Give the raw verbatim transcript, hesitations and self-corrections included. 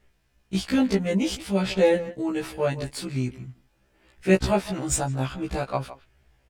Ich könnte mir nicht vorstellen, ohne Freunde zu leben. Wir treffen uns am Nachmittag auf